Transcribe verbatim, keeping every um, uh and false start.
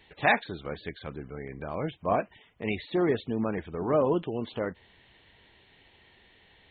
taxes by six hundred million dollars, but any serious new money for the roads won't start